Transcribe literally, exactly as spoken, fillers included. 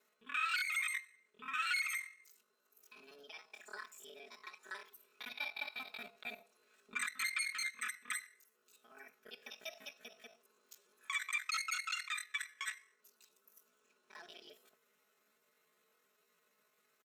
And then you got the clock, see either the hot clock or clip, clip, clip, clip, clip, clip. I'll give you